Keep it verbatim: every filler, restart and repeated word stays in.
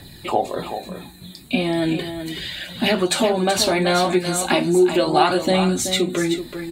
over. And I have a total mess right now because I moved a lot of things to bring